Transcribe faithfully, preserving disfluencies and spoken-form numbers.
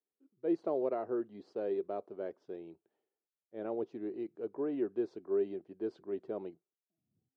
based on what I heard you say about the vaccine, and I want you to agree or disagree. If you disagree, tell me